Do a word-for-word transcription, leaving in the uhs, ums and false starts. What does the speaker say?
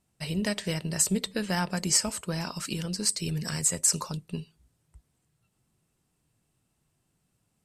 Verhindert werden, dass Mitbewerber die Software auf ihren Systemen einsetzen konnten.